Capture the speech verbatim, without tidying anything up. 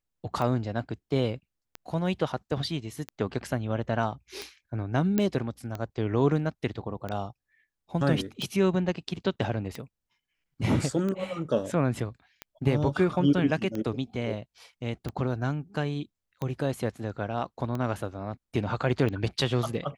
を買うんじゃなくて、この糸貼ってほしいですってお客さんに言われたら、あの、何メートルもつながってるロールになってるところから、本当にひはい。必要分だけ切り取って貼るんですよ。あ、そんななんか、そうなんですよ。で、ああ、僕、本当にラケットを見て、えーっと、これは何回折り返すやつだから、この長さだなっていうのを測り取るのめっちゃ上手で。